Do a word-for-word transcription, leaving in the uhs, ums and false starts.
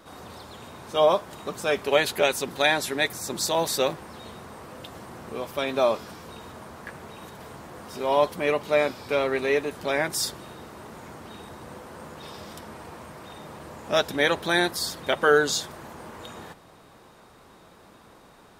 So, looks like the wife's got some plans for making some salsa. We'll find out. This is all tomato plant uh, related plants. Uh, tomato plants, peppers.